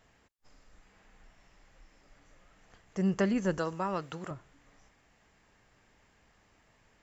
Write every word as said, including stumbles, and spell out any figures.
ты натали задолбала дура